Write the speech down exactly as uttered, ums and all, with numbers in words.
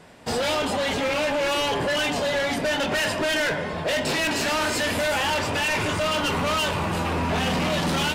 Walmsley's your overall points leader. He's been the best sprinter. And Jim Johnson for House Max is on the front.